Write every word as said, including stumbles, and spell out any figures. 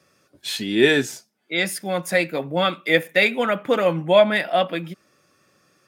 She is. It's gonna take a woman if they're gonna put a woman up against